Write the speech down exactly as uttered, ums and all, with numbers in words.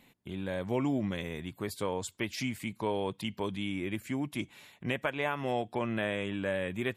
il volume di questo specifico tipo di rifiuti. Ne parliamo con il direttore